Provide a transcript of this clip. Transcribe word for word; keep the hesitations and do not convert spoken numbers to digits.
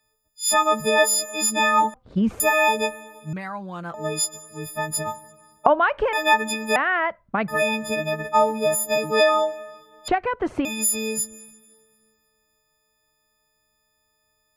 Some of this is now, he said, marijuana. Oh, my kids never do that. My grandkids, oh yes they will. Check out the C.